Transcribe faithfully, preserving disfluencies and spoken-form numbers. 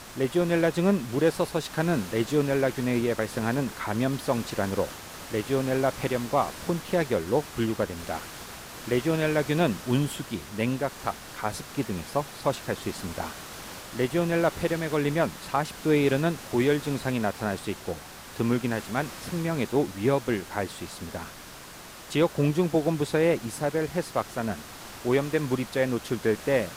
레지오넬라증은 물에서 서식하는 레지오넬라균에 의해 발생하는 감염성 질환으로 레지오넬라 폐렴과 폰티아계열로 분류가 됩니다. 레지오넬라균은 운수기, 냉각탑, 가습기 등에서 서식할 수 있습니다. 레지오넬라 폐렴에 걸리면 사십 도에 이르는 고열 증상이 나타날 수 있고 드물긴 하지만 생명에도 위협을 가할 수 있습니다. 지역 공중보건부서의 이사벨 헤스 박사는 오염된 물입자에 노출될 때